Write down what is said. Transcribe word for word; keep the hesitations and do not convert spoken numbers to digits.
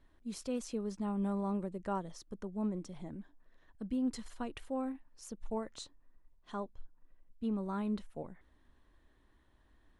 Eustacia was now no longer the goddess, but the woman to him, a being to fight for, support, help, be maligned for.